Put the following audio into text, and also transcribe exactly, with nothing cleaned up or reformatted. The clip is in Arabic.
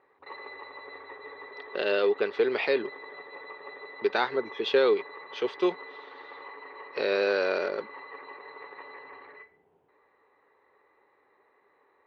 آه وكان فيلم حلو بتاع احمد الفيشاوي، شفته؟ آه